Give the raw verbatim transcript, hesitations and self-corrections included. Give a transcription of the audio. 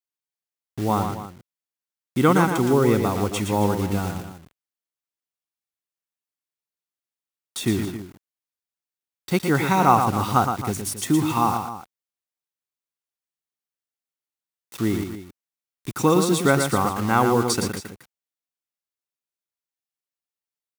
one. You don't have to worry about what you've already done. two. Take your hat off in the hut because it's too hot. three. He closed his restaurant and now works at a